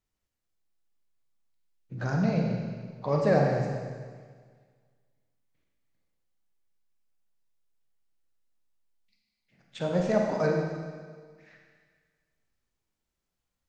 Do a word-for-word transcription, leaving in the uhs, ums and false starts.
गाने? कौन से गाने ऐसे? अच्छा, वैसे आपको अरि-